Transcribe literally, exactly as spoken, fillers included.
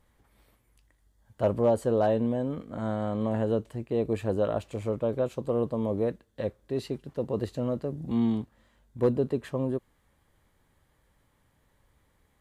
তারপর আছে লাইনম্যান নয় হাজার থেকে একুশ হাজার আটশোশো টাকা, সতেরোতম গ্রেড, একটি স্বীকৃত প্রতিষ্ঠান হতে বৈদ্যুতিক সংযোগ